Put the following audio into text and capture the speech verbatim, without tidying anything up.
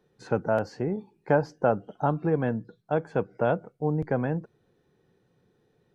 Cetaci que ha estat àmpliament acceptat únicament